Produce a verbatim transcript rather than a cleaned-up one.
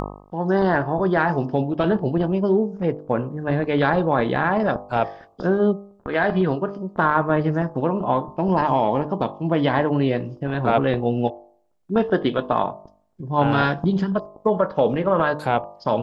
พ่อแม่เขาก็ย้ายผมผมตอนนั้นผมก็ยังไม่รู้เหตุผลทำไมเขาแกย้ายบ่อยย้ายแบบครับเออย้ายทีผมก็ต้องตามไปใช่ไหมผมก็ต้องออกต้องลาออกแล้วก็แบบต้องไปย้ายโรงเรียนใช่ไหมผมก็เลยครับงงๆไม่ปฏิปต่อพออ่มาายิ่งชั้นประต้องประถมนี่ก็ประมาณครับสอง